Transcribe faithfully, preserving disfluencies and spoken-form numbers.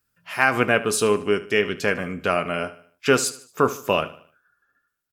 have an episode with David Tennant and Donna just for fun.